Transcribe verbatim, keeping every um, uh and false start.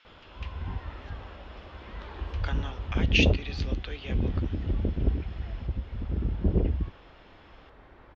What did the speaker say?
Канал А четыре Золотое Яблоко.